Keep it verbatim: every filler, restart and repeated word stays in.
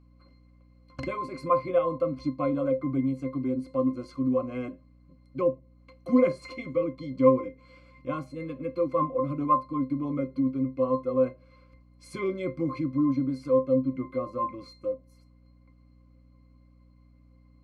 Deus Ex Machina, on tam připajdal jakoby nic, jakoby jen spadl ze schodu a ne do kuleský velký děury. Já si netoufám odhadovat, kolik to bylo metrů ten pád, ale silně pochybuju, že by se odtamtud dokázal dostat.